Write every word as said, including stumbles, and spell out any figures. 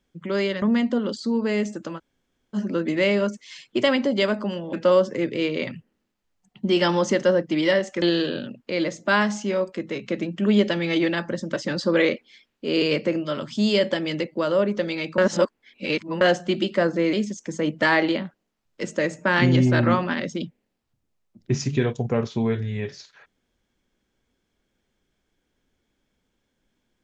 incluye el momento, lo subes, te tomas los videos y también te lleva como todos, eh, eh, digamos, ciertas actividades, que el, el espacio que te, que te incluye, también hay una presentación sobre eh, tecnología también de Ecuador y también hay cosas eh, cosas típicas de países, que está Italia, está España, está Y, Roma, así. y si quiero comprar souvenirs.